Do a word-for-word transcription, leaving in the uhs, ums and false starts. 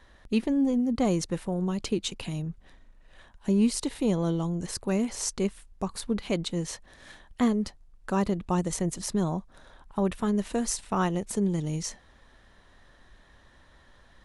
even in the days before my teacher came. I used to feel along the square, stiff boxwood hedges, and, guided by the sense of smell, I would find the first violets and lilies.